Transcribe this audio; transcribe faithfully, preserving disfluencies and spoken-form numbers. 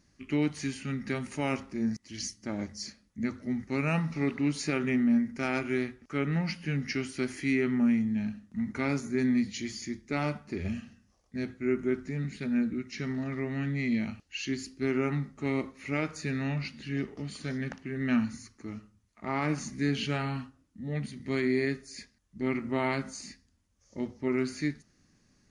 Cu toții suntem foarte întristați. Ne cumpărăm produse alimentare că nu știm ce o să fie mâine. În caz de necesitate, ne pregătim să ne ducem în România și sperăm că frații noștri o să ne primească. Azi deja mulți băieți, bărbați au părăsit